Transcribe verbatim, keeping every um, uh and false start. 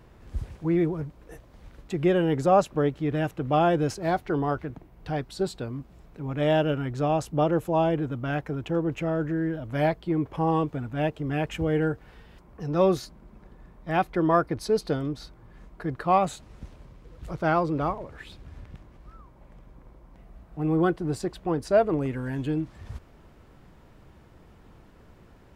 We would, to get an exhaust brake, you'd have to buy this aftermarket type system that would add an exhaust butterfly to the back of the turbocharger, a vacuum pump, and a vacuum actuator. And those aftermarket systems could cost a thousand dollars. When we went to the six point seven liter engine,